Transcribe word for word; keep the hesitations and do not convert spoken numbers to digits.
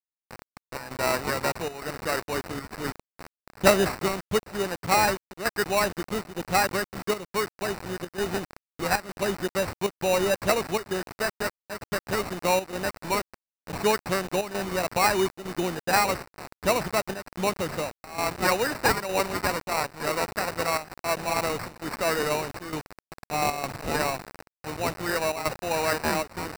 And, uh, you know, that's what we're going to try to play through this week. So this is going to put you in a tie, record-wise, to lose to the tiebreaker. You go to first place in your division. You haven't played your best football yet. Tell us what your expect- expectations are over the next month. In short term, going in, you got a bye week, then you're going to Dallas. Tell us about the next month or so. Um, you know, we're just taking it one week at a time. You know, that's kind of been our, our motto since we started oh and two. Um, you know, we've won three of our last four right now. It's